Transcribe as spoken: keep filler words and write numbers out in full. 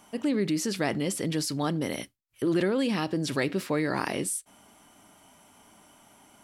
Likely reduces redness in just one minute. It literally happens right before your eyes.